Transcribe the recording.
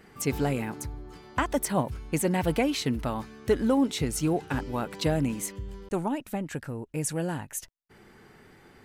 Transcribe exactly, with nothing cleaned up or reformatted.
layout. At the top is a navigation bar that launches your at-work journeys. The right ventricle is relaxed.